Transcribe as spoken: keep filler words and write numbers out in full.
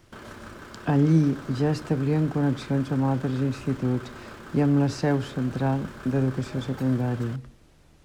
Allí ja establien connexions amb altres instituts i amb la seu central d'Educació Secundària.